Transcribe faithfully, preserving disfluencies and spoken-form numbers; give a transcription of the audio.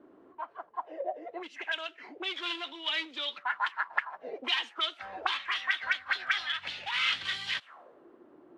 Miss Carol, may ko lang nakuha yung joke. Gastos!